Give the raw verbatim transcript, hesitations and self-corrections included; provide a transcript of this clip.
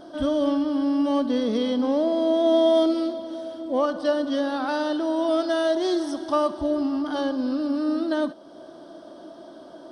مدهنون وتجعلون رزقكم أنكم